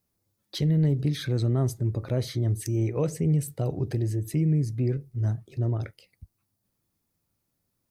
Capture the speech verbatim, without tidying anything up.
Чи не найбільш резонансним покращенням цієї осені став утилізаційний збір на іномарки.